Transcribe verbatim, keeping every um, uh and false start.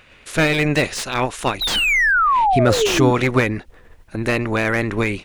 Failing this, our fight, he must surely win, and then where end we?